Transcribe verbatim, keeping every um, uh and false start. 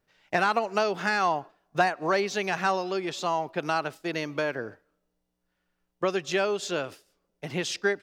And I don't know how that raising a hallelujah song could not have fit in better. Brother Joseph and his scripture